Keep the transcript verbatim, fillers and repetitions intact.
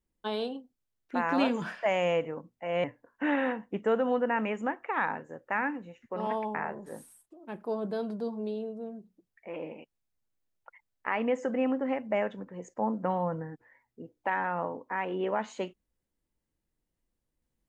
Hein? Pro Fala clima. sério. É. E todo mundo na mesma casa, tá? A gente ficou numa casa. Nossa, acordando, dormindo. É. Aí minha sobrinha é muito rebelde, muito respondona e tal. Aí eu achei